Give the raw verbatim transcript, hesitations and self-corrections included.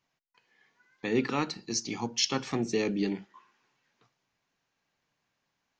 Belgrad ist die Hauptstadt von Serbien.